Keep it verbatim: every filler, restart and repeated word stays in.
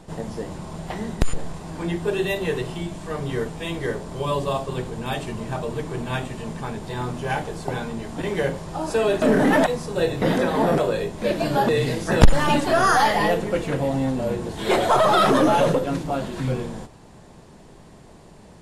and say, when you put it in here, the heat from your finger boils off the liquid nitrogen. You have a liquid nitrogen kind of down jacket surrounding your finger, oh. so it's insulated internally. So you have to put your whole hand out. Just don't sponge, just put it in.